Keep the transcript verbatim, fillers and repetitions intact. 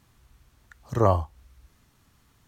را